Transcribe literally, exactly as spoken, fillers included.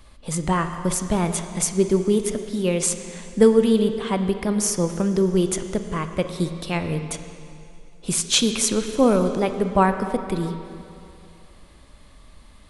His back was bent as with the weight of years, though really it had become so from the weight of the pack that he carried. His cheeks were furrowed like the bark of a tree,